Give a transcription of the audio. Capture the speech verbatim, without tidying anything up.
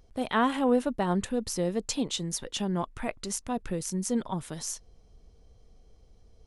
They are, however, bound to observe attentions which are not practiced by persons in office.